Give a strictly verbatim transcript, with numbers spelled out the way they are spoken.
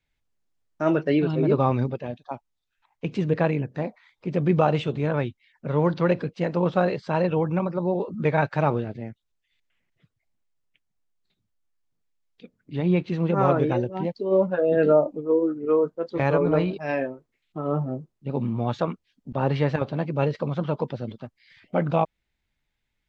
हाँ बताइए हाँ, मैं तो बताइए। गाँव में हूँ, बताया तो था। एक चीज बेकार ये लगता है कि जब भी बारिश होती है ना भाई, रोड थोड़े कच्चे हैं तो वो सारे सारे रोड ना, मतलब वो बेकार खराब हो जाते हैं। तो यही एक चीज मुझे बहुत हाँ बेकार ये लगती बात है, तो है। क्योंकि रो, रोड रोड का तो शहरों में प्रॉब्लम भाई है यार। हाँ हाँ। देखो, मौसम बारिश ऐसा होता है ना कि बारिश का मौसम सबको पसंद होता है, बट गाँव